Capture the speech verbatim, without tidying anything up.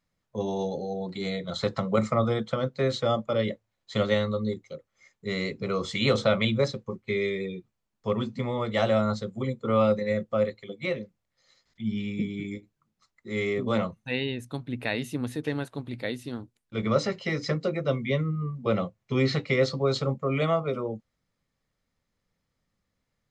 o, o que, no sé, están huérfanos derechamente, se van para allá, si no tienen dónde ir, claro. Eh, pero sí, o sea, mil veces, porque por último ya le van a hacer bullying, pero va a tener padres que lo quieren. Y eh, No bueno. sé, es complicadísimo, ese tema es complicadísimo. Lo que pasa es que siento que también, bueno, tú dices que eso puede ser un problema, pero